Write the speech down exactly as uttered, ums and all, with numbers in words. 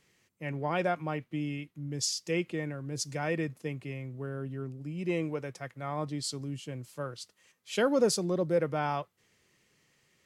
and why that might be mistaken or misguided thinking where you're leading with a technology solution first. Share with us a little bit about